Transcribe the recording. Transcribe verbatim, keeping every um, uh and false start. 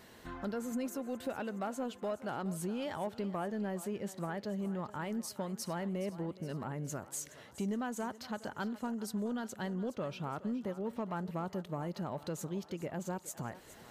Und das ist nicht so gut für alle Wassersportler am See. Auf dem Baldener See ist weiterhin nur eins von zwei Mähbooten im Einsatz. Die Nimmersatt hatte Anfang des Monats einen Motorschaden. Der Ruhrverband wartet weiter auf das richtige Ersatzteil.